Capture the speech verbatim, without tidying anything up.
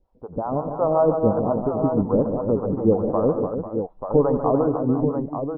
The downside to atrophy risk of steel first, putting others, putting others